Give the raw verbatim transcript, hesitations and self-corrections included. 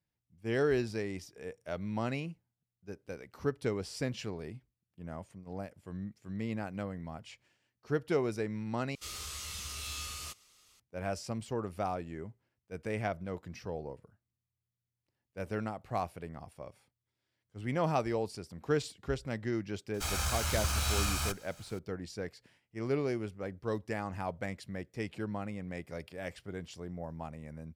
there is a, a money that, that crypto essentially, you know, from the from for me not knowing much, crypto is a money that has some sort of value that they have no control over, that they're not profiting off of. Because we know how the old system, Chris Chris Nagu just did the podcast before you heard episode thirty-six. He literally was like broke down how banks make take your money and make like exponentially more money, and then